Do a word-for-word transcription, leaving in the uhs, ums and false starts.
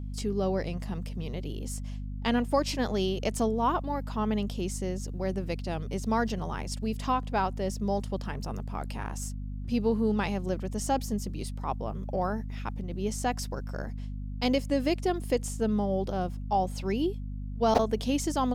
to lower income communities. And unfortunately, it's a lot more common in cases where the victim is marginalized. We've talked about this multiple times on the podcast. People who might have lived with a substance abuse problem or happen to be a sex worker. And if the victim fits the mold of all three, well, the case is almost